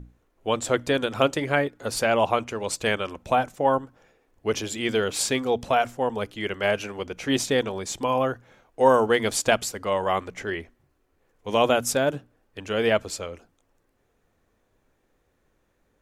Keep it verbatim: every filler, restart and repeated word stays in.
Once hooked in at hunting height, a saddle hunter will stand on a platform, which is either a single platform like you'd imagine with a tree stand, only smaller, or a ring of steps that go around the tree. With all that said, enjoy the episode.